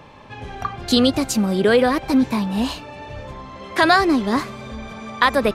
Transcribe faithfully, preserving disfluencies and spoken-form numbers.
君たちもいろいろあったみたいね。構わないわ。後で